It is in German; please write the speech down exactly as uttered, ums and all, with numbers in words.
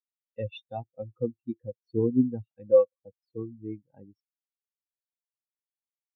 Er starb an Komplikationen nach einer Operation wegen eines